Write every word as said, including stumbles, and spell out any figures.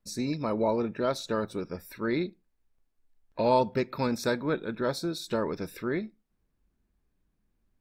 See, my wallet address starts with a three. All Bitcoin SegWit addresses start with a three.